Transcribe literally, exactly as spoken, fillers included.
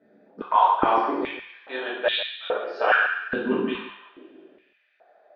The podcast given that would be